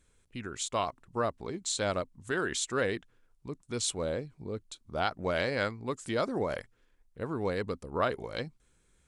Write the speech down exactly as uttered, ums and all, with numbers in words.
Peter stopped abruptly, sat up very straight, looked this way, looked that way, and looked the other way, every way but the right way.